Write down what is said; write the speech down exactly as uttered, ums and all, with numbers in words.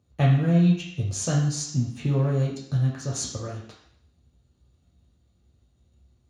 enrage, incense, infuriate, and exasperate.